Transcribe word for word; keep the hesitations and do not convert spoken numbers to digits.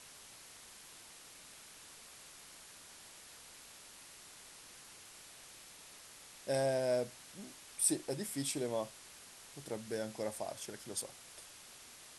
Eh, sì, è difficile, ma potrebbe ancora farcela, chi lo sa.